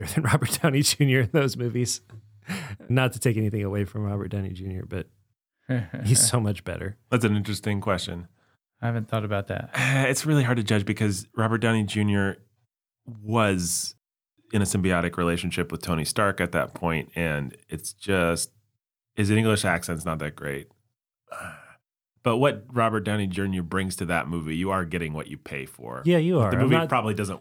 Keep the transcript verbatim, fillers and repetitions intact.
than Robert Downey Junior in those movies. Not to take anything away from Robert Downey Junior, but he's so much better. That's an interesting question. I haven't thought about that. It's really hard to judge because Robert Downey Junior was in a symbiotic relationship with Tony Stark at that point, and it's just, his English accent's not that great. But what Robert Downey Junior brings to that movie, you are getting what you pay for. Yeah, you are. The movie not, probably doesn't